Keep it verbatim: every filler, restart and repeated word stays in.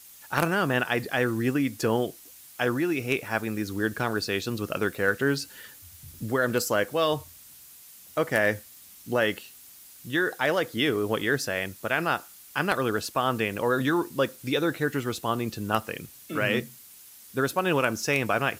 I don't know, man. I, I really don't... I really hate having these weird conversations with other characters where I'm just like, well, okay, like, you're... I like you and what you're saying, but I'm not... I'm not really responding, or you're like the other character's responding to nothing, right? Mm-hmm. They're responding to what I'm saying, but I'm not